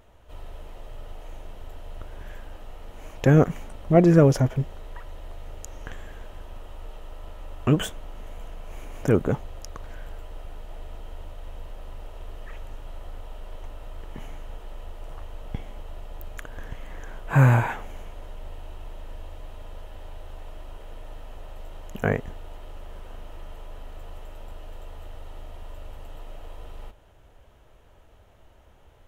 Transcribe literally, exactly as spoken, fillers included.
Damn it. Why does that always happen? Oops. There we go. Alright.